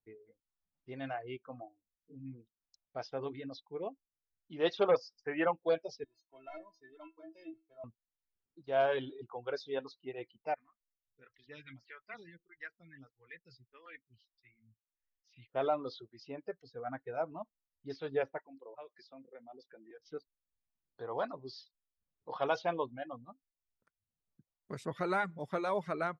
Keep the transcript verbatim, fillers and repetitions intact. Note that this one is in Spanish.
que tienen ahí como un pasado bien oscuro. Y de hecho los, se dieron cuenta, se descolaron, se dieron cuenta y dijeron, ya el, el Congreso ya los quiere quitar, ¿no? Pero pues ya es demasiado tarde, yo creo que ya están en las boletas y todo, y pues si, si jalan lo suficiente, pues se van a quedar, ¿no? Y eso ya está comprobado que son re malos candidatos. Pero bueno, pues ojalá sean los menos, ¿no? Pues ojalá, ojalá, ojalá.